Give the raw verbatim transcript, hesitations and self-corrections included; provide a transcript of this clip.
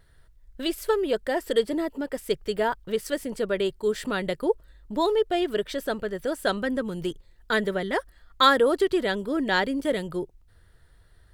విశ్వం యొక్క సృజనాత్మక శక్తిగా విశ్వసించబడే కూష్మాండకు భూమిపై వృక్షసంపదతో సంబంధం ఉంది, అందువల్ల ఆ రోజుటి రంగు నారింజ రంగు.